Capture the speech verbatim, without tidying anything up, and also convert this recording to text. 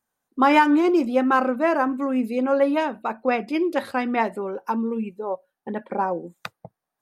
Mae angen iddi ymarfer am flwyddyn o leiaf ac wedyn dechrau meddwl am lwyddo yn y prawf.